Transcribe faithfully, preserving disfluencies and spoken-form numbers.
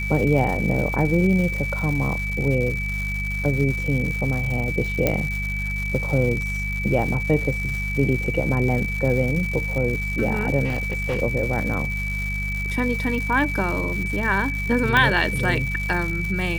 But yeah, no, I really need to come up with a routine for my hair this year, because yeah, my focus is really to get my length going, because yeah, mm-hmm. I don't like the state of it right now. twenty twenty-five goals, yeah. Doesn't matter that it's like um May.